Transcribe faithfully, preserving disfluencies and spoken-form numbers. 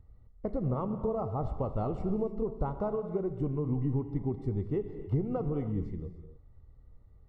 একটা নামকরা হাসপাতাল শুধুমাত্র টাকা রোজগারের জন্য রোগী ভর্তি করছে দেখে ঘেন্না ধরে গিয়েছিল।